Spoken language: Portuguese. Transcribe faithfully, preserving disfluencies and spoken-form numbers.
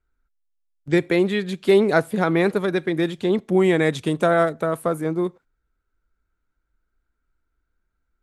Depende de quem, a ferramenta vai depender de quem empunha, né? De quem tá, tá fazendo